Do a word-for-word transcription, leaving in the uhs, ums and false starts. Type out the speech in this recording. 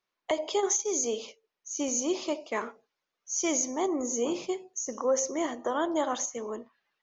Akka si zik, si zik akka, si zzman n zik, seg wasmi heddren iɣersiwen.